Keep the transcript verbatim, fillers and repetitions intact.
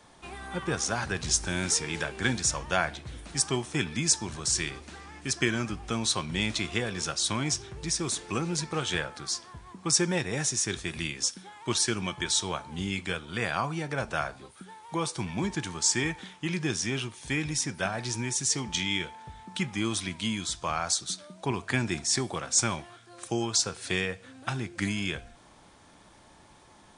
Apesar da distância e da grande saudade, estou feliz por você, esperando tão somente realizações de seus planos e projetos. Você merece ser feliz, por ser uma pessoa amiga, leal e agradável. Gosto muito de você e lhe desejo felicidades nesse seu dia. Que Deus lhe guie os passos, colocando em seu coração força, fé, alegria,